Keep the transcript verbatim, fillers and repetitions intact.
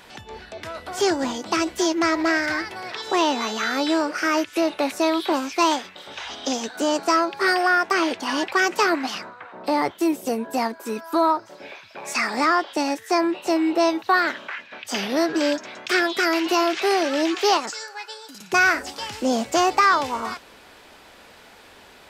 这位单亲妈妈为了要用孩子的生活费，已经将发拉带给观众们，要进行小直播。想了解详情变化，请务必看看这部影片。那你知道我